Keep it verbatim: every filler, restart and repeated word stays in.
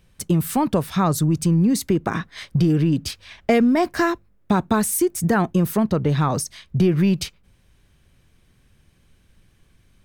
in front of house with a newspaper, they read. Emeka papa sits down in front of the house, they read